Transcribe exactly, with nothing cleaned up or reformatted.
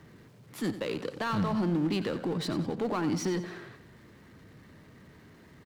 自卑的，大家都很努力的过生活，不管你是